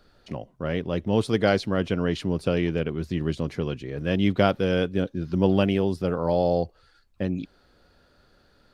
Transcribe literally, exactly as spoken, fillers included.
right? Like most of the guys from our generation will tell you that it was the original trilogy. And then you've got the the, the millennials that are all, and